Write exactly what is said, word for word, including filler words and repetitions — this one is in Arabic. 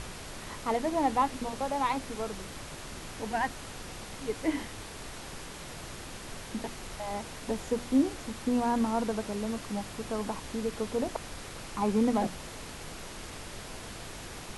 على فكره انا بعمل الموضوع ده معاكي برضو، وبقى كتير. بس بس شفتيني شفتيني وانا النهارده بكلمك ومبسوطه وبحكي لك وكده. عايزين نبقى